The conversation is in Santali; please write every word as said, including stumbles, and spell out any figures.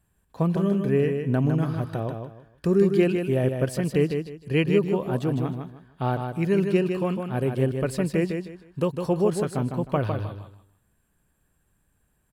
ᱠᱷᱚᱸᱫᱽᱨᱚᱱ ᱨᱮ ᱱᱚᱢᱩᱱᱟ ᱦᱟᱛᱟᱣ ᱛᱩᱨᱩᱭᱜᱮᱞ ᱮᱭᱟᱭ ᱯᱟᱨᱥᱮᱱᱴᱮᱡᱽ ᱨᱮᱰᱤᱭᱳ ᱠᱚ ᱟᱸᱡᱚᱢᱟ ᱟᱨ ᱤᱨᱟᱹᱞ ᱜᱮᱞ ᱠᱷᱚᱱ ᱟᱨᱮ ᱜᱮᱞ ᱯᱟᱨᱥᱮᱱᱴᱮᱡᱽ ᱫᱚ ᱠᱷᱚᱵᱚᱨ ᱥᱟᱠᱟᱢ ᱠᱚ ᱯᱟᱲᱦᱟᱣᱟ ᱾